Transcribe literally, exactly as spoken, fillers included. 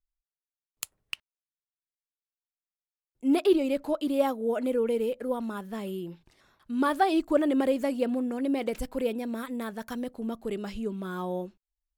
Nĩ irio irĩkũ irĩagwo nĩ rũrĩrĩ rwa Maathai? Maathai kuona nĩ marĩithagia mũno nĩ mendete kũrĩa nyama na thakame kuma kũrĩ mahiũ mao.